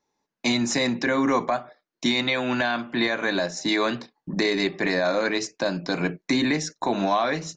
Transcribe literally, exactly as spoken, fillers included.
En Centroeuropa tiene una amplia relación de depredadores tanto reptiles como aves